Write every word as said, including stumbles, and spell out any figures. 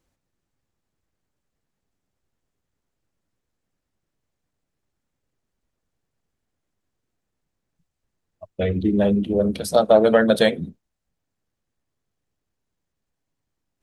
Nineteen ninety one के साथ आगे बढ़ना चाहेंगे।